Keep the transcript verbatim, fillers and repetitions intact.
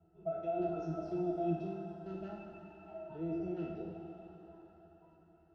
para que haga la presentación acá en Chota de este evento.